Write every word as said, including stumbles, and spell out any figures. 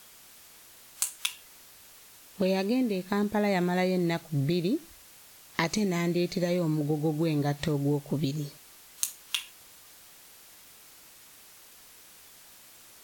Bwe yagenda e Kampala yamalayo ennaku bbiri ate n'andeeterayo omugogo gw'engatta ogwokubiri.